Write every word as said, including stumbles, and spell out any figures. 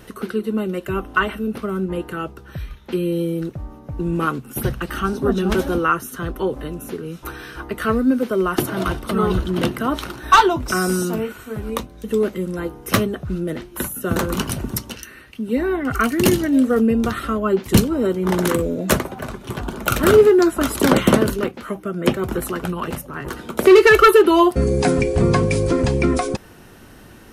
To quickly do my makeup, I haven't put on makeup in months. Like I can't remember the last time. Oh, and silly, I can't remember the last time I put on makeup. I look um, so pretty. To do it in like ten minutes. So yeah, I don't even remember how I do it anymore. I don't even know if I still have like proper makeup that's like not expired. Silly, can I close the door?